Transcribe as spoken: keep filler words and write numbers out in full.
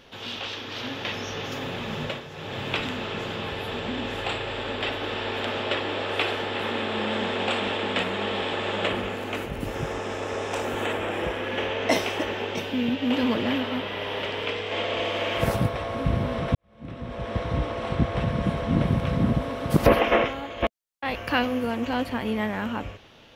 嗯，就回来了哈。ใช่ค่ะเพื่อนๆเข้าสถานีแล้วนะครับ